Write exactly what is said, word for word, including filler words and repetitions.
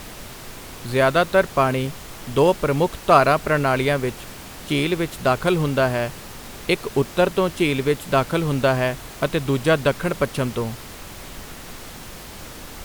ਜ਼ਿਆਦਾਤਰ ਪਾਣੀ ਦੋ ਪ੍ਰਮੁੱਖ ਧਾਰਾ ਪ੍ਰਣਾਲੀਆਂ ਵਿੱਚ ਝੀਲ ਵਿੱਚ ਦਾਖਲ ਹੁੰਦਾ ਹੈ, ਇੱਕ ਉੱਤਰ ਤੋਂ ਝੀਲ ਵਿੱਚ ਦਾਖਲ ਹੁੰਦਾ ਹੈ ਅਤੇ ਦੂਜਾ ਦੱਖਣ ਪੱਛਮ ਤੋਂ।